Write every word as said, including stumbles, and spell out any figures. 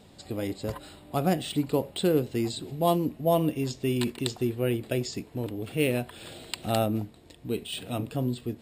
excavator. I've actually got two of these. One one is the is the very basic model here, um, which um, comes with